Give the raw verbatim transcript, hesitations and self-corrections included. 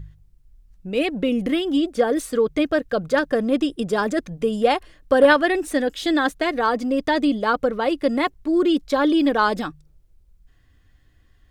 में बिल्डरें गी जल स्रोतें पर कब्जा करने दी इजाजत देइयै पर्यावरण संरक्षण आस्तै राजनेता दी लापरवाही कन्नै पूरी चाल्ली नराज आं।